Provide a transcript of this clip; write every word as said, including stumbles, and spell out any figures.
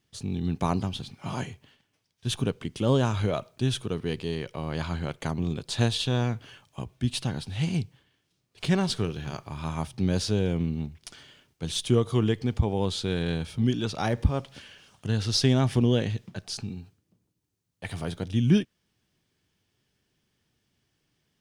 sådan i min barndom, så sådan, øj, det skulle da blive glad, jeg har hørt, det skulle da virke, og jeg har hørt gamle Natasha og Big Stak, og sådan, hey, det kender jeg sgu da det her, og har haft en masse um, Balstyrko liggende på vores uh, families iPod, og det har jeg så senere fundet ud af, at sådan, jeg kan faktisk godt lide lyd.